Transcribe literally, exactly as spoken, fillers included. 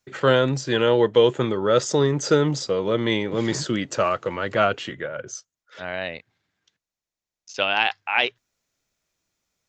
friends, you know, we're both in the wrestling sim, so let me let me sweet talk them. I got you guys. All right. So I I